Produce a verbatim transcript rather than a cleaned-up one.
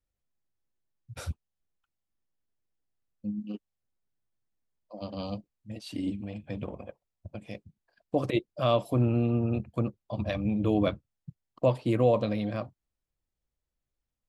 อืมอ๋อแม่ชีไม่เคยดูเลยโอเคปกติเอ่อคุณคุณออมแอมดูแบบพวกฮีโร่อะไรอย่างงี้ไหมครับ